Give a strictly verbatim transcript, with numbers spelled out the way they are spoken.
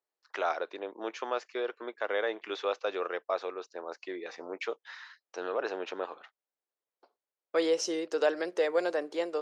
Claro, tiene mucho más que ver con mi carrera, incluso hasta yo repaso los temas que vi hace mucho, entonces me parece mucho mejor. Oye, sí, totalmente. Bueno, te entiendo.